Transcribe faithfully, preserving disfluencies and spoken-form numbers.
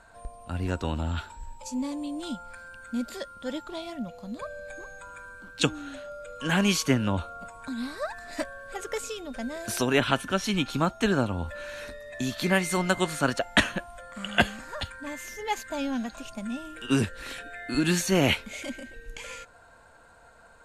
ありがとうな。ちなみに熱どれくらいあるのかな？ちょ、何してんの？あら？恥ずかしいのかな？そりゃ恥ずかしいに決まってるだろう。いきなりそんなことされちゃああ、ますます体温上がってきたね。う、うるせえ。